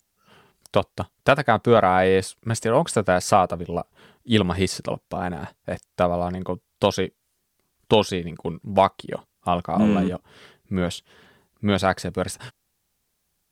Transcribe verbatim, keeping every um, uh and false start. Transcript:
Totta. Tätäkään pyörää ei edes, mä en tiedä, onko tätä edes saatavilla ilman hissitolppaa enää, että tavallaan niin kuin tosi, tosi niin kuin vakio alkaa mm. olla jo myös, myös X C-pyörissä.